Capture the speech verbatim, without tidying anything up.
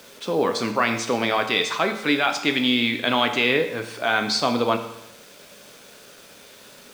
tour of some brainstorming ideas. Hopefully that's given you an idea of um, some of the ones